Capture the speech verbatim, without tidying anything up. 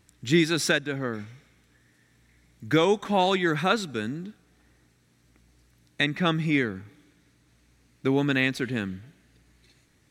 Jesus said to her, "Go call your husband and come here." The woman answered him,